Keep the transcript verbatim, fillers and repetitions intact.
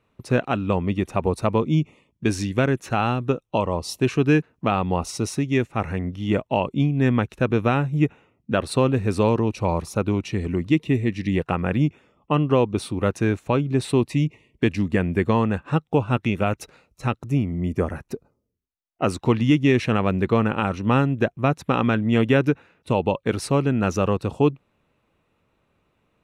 علامه طباطبایی به زیور طبع آراسته شده و مؤسسه فرهنگی آیین مکتب وحی در سال هزار و چهارصد و چهل و یک هجری قمری آن را به صورت فایل صوتی به جویندگان حق و حقیقت تقدیم می دارد. از کلیه شنوندگان ارجمند دعوت به عمل می آید تا با ارسال نظرات خود